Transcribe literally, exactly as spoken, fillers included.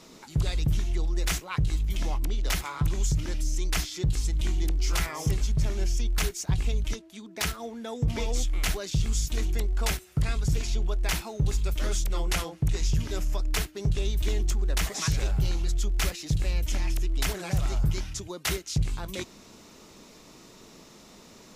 You gotta keep your lips locked if you want me to pop. Loose lips sink ships and you didn't drown. Since you telling secrets, I can't dick you down no more. Bitch, was you sniffing coke? Conversation with that hoe was the first no-no. Bitch, you done fucked up and gave in to the pressure. My dick game is too precious, fantastic, and when I stick dick to a bitch, I make